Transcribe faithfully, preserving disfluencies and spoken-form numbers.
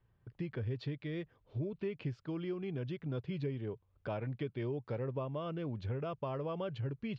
વ્યક્તિ કહે છે કે હું તે ખિસકોલીઓની નજીક નથી જઈ રહ્યો કારણ કે તેઓ કરડવામાં અને ઉઝરડા પાડવામાં ઝડપી